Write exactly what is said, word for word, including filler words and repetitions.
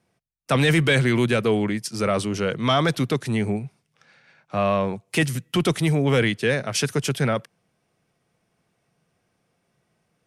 tam nevybehli ľudia do ulic zrazu, že máme túto knihu, keď túto knihu uveríte a všetko, čo tu je napísané,